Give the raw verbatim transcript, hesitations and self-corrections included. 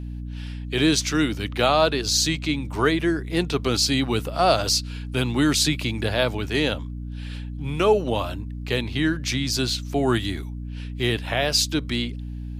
It is true that God is seeking greater intimacy with us than we're seeking to have with Him. No one can hear Jesus for you. It has to be